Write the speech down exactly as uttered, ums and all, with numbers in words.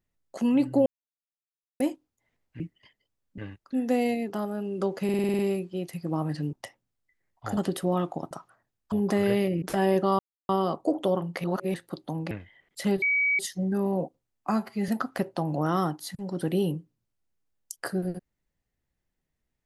국립공원에? 음. 음. 음. 근데 나는 너 계획이 되게 마음에 드는데. 그 어. 다들 좋아할 것 같아. 어, 그래? 근데 내가 꼭 너랑 계획하고 싶었던 게 응. 제일 중요하게 생각했던 거야, 친구들이. 그